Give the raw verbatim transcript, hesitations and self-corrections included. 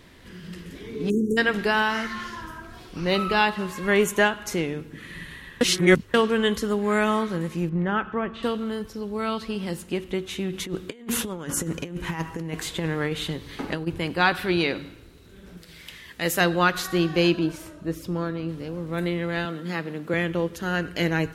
You men of God, men God has raised up to push your children into the world, and if you've not brought children into the world, He has gifted you to influence and impact the next generation, and we thank God for you. As I watched the babies this morning, they were running around and having a grand old time, and I